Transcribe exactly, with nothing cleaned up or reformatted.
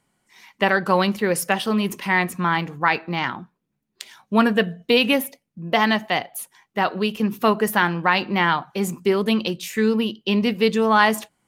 that are going through a special needs parent's mind right now. One of the biggest benefits that we can focus on right now is building a truly individualized